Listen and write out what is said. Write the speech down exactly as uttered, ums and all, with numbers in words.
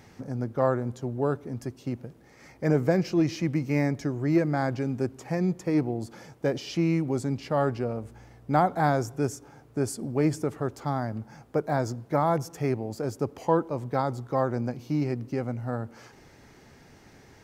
in the garden to work and to keep it. And eventually she began to reimagine the ten tables that she was in charge of, not as this, this waste of her time, but as God's tables, as the part of God's garden that He had given her.